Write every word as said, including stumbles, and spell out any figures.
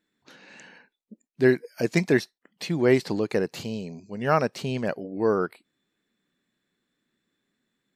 There, I think there's two ways to look at a team. When you're on a team at work,